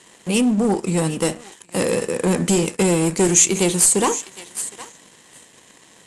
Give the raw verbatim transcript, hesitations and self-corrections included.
bu yönde bir görüş ileri sürer.